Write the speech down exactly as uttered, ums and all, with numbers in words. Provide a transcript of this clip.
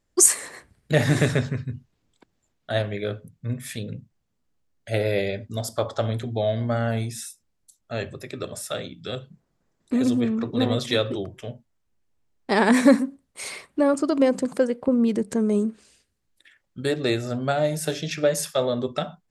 Ai, amiga, enfim, é, nosso papo tá muito bom, mas ai, vou ter que dar uma saída, resolver Uhum, não, é problemas de tranquilo. adulto. Ah, não, tudo bem, eu tenho que fazer comida também. Beleza, mas a gente vai se falando, tá?